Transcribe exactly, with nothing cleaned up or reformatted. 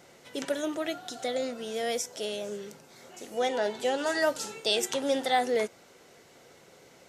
Y perdón por quitar el video, es que, bueno, yo no lo quité, es que mientras les